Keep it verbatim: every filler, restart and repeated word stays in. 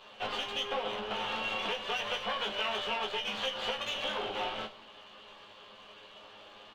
At sixty-four. Inside the corner, now as low as eighty-six seventy-two.